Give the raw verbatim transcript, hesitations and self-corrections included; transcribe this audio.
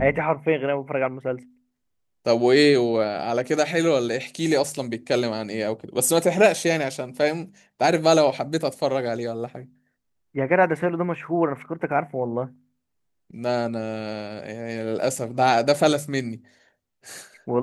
حياتي حرفيا غير أنا بتفرج على المسلسل. طب وايه وعلى كده حلو ولا إيه؟ احكي لي اصلا بيتكلم عن ايه او كده، بس ما تحرقش يعني عشان فاهم انت عارف بقى لو حبيت اتفرج عليه ولا حاجه. يا جدع ده سيلو ده مشهور، أنا فكرتك عارفه والله. لا انا يعني للاسف ده ده فلس مني.